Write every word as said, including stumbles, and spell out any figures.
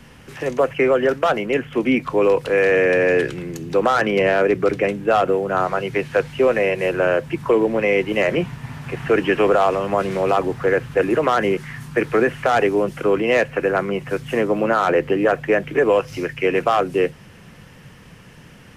Il Basket Colli Albani nel suo piccolo eh, domani avrebbe organizzato una manifestazione nel piccolo comune di Nemi, che sorge sopra l'omonimo lago coi Castelli Romani, per protestare contro l'inerzia dell'amministrazione comunale e degli altri enti preposti, perché le falde